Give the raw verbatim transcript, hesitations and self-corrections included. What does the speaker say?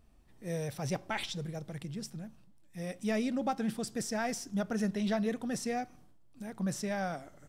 É, fazia parte da Brigada Paraquedista, né? É, e aí, no Batalhão de Forças Especiais, me apresentei em janeiro e comecei a, né, comecei a